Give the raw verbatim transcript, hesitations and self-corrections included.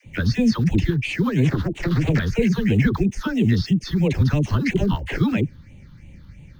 感谢强补贴，十万元手术，天图超改三十三元月供，三年免息，期末成家传世担保，可美。